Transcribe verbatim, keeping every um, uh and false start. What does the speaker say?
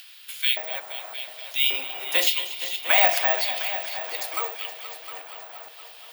The additional mass has its movement.